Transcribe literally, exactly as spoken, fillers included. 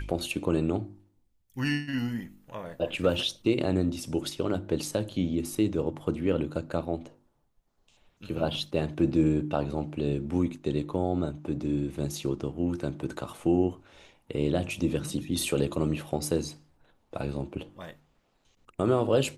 Je pense que tu connais, non? Oui, oui, oui. Ouais, ouais. Bah, tu vas acheter un indice boursier, on appelle ça, qui essaie de reproduire le CAC quarante. Tu vas Mhm. acheter un peu de, par exemple, Bouygues Télécom, un peu de Vinci Autoroute, un peu de Carrefour. Et là, tu Mhm. diversifies sur l'économie française, par exemple. Ouais. Non, mais en vrai, je